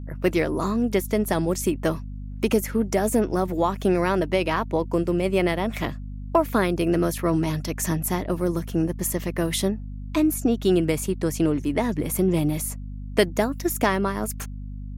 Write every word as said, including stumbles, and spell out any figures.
with your long-distance amorcito. Because who doesn't love walking around the Big Apple con tu media naranja? Or finding the most romantic sunset overlooking the Pacific Ocean? And sneaking in besitos inolvidables in Venice. The Delta SkyMiles